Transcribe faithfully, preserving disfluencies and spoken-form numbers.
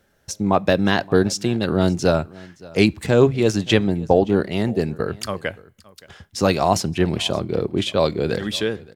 Matt Bernstein that runs uh, ApeCo. He has a gym in Boulder and Denver. Okay. Okay. It's like awesome gym. We should all go. We should all go there. We should.